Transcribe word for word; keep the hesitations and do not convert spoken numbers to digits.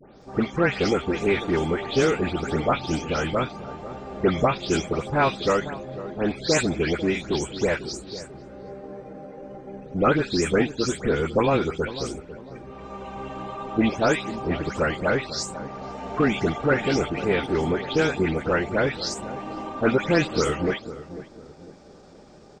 Compression as the air fuel mixture into the combustion chamber, combustion for the power stroke, and scavenging of the exhaust gases. Notice the events that occur below the piston. Intake into the crankcase, pre-compression of the air fuel mixture in the crankcase, and the transfer of mixture.